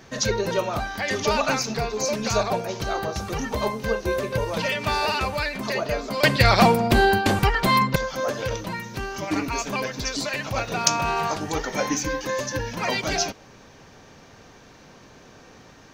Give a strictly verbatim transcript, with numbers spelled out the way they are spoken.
ce dan jama'a to jama'an sun fito sun yi zaben aiki a wasu ka duba abubuwan da yake faruwa a cikin abubuwan ka faɗi sai